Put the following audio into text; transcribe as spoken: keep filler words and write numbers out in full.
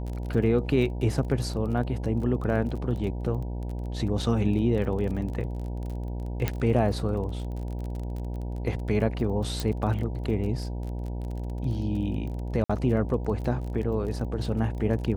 creo que esa persona que está involucrada en tu proyecto, si vos sos el líder obviamente, espera eso de vos. Espera que vos sepas lo que querés y te va a tirar propuestas, pero esa persona espera que